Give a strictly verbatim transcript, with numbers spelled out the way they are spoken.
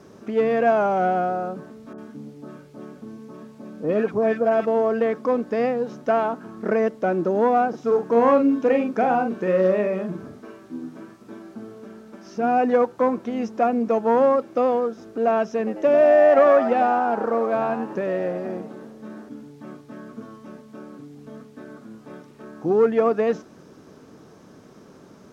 supiera. El juez bravo le contesta, retando a su contrincante. Salió conquistando votos, placentero y arrogante. Julio de